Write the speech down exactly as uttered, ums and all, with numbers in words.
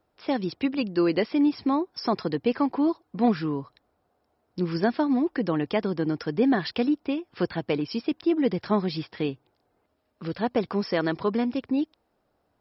Service public d'eau et d'assainissement, centre de Pécancourt, bonjour. Nous vous informons que dans le cadre de notre démarche qualité, votre appel est susceptible d'être enregistré. Votre appel concerne un problème technique?